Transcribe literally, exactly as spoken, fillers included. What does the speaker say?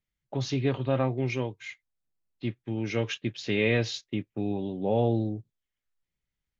consiga rodar alguns jogos, tipo jogos tipo C S, tipo LoL,